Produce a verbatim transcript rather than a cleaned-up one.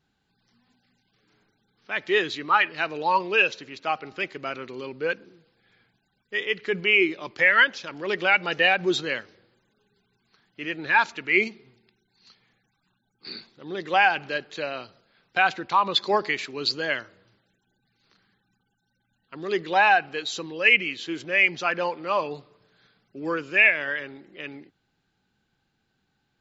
Fact is, you might have a long list if you stop and think about it a little bit. It could be a parent. I'm really glad my dad was there. He didn't have to be. I'm really glad that uh, Pastor Thomas Corkish was there. I'm really glad that some ladies whose names I don't know were there and, and